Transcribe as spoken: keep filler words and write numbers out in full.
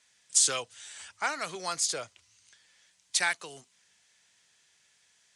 So I don't know who wants to tackle